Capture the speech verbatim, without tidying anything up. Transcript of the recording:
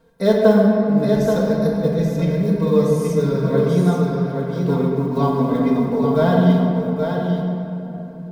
Это, это, это, это исследование было с раввином, который был главным раввином Болгарии.